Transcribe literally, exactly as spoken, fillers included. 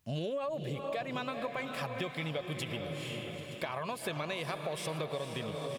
ମୁଁ ଆଉ ଭିକାରୀମାନଙ୍କ ପାଇଁ ଖାଦ୍ୟ କିଣିବାକୁ ଯିବିନି, କାରଣ ସେମାନେ ଏହା ପସନ୍ଦ କରନ୍ତିନି।